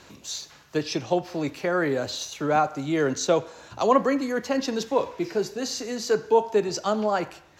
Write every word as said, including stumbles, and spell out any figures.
that should hopefully carry us throughout the year. And so I want to bring to your attention this book, because this is a book that is unlike